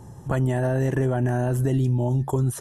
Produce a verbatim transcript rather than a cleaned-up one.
bañada de rebanadas de limón con